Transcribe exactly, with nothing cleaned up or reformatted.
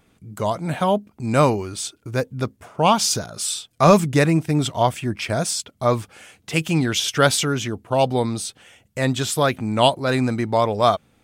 gotten help knows that the process of getting things off your chest, of taking your stressors, your problems, and just like not letting them be bottled up,